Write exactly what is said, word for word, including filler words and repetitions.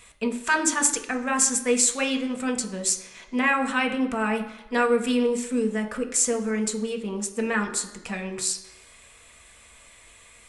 In fantastic arrases they swayed in front of us, now hiding by, now revealing through their quicksilver interweavings the mounts of the cones.